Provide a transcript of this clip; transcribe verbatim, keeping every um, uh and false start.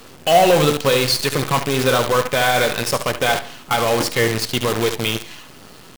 all over the place, different companies that I've worked at and, and stuff like that. I've always carried this keyboard with me.